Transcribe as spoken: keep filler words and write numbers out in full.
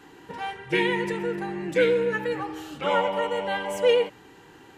Dear devil, come to every home, dark and the sweet.